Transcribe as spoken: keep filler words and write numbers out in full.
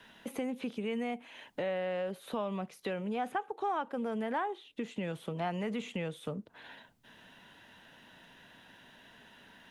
Senin fikrini e, sormak istiyorum. Ya sen bu konu hakkında neler düşünüyorsun? Yani ne düşünüyorsun?